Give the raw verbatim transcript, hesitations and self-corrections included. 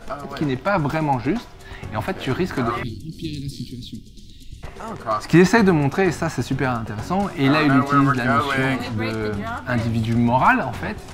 ah, ouais. qui n'est pas vraiment juste. Et en fait, tu risques de empirer la situation. Ce qu'il essaie de montrer, et ça c'est super intéressant, et là il utilise la notion d'individu moral en fait,